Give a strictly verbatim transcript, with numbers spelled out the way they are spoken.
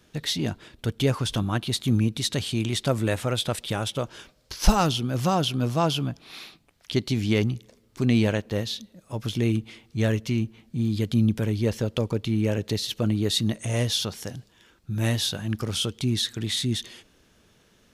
Δεξία. Το τι έχω στα μάτια, στη μύτη, στα χείλη, στα βλέφαρα, στα αυτιά, στο... βάζουμε, βάζουμε, βάζουμε. Και τι βγαίνει, που είναι οι αρετές. Όπως λέει η αρετή για την υπεραγία Θεοτόκο, ότι οι αρετές της Παναγίας είναι έσωθεν, μέσα, εν κροσωτής, χρυσής.